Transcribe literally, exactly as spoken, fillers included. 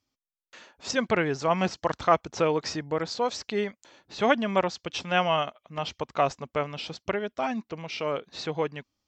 Всім привіт! З вами Спортхаб і це Олексій Борисовський. Сьогодні ми розпочнемо наш подкаст, напевно, що з привітань, тому що сьогодні